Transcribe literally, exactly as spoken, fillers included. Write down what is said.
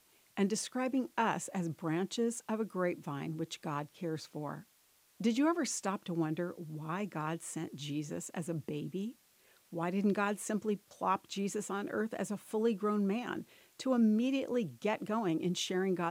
and describing us as branches of a grapevine which God cares for. Did you ever stop to wonder why God sent Jesus as a baby? Why didn't God simply plop Jesus on earth as a fully grown man to immediately get going in sharing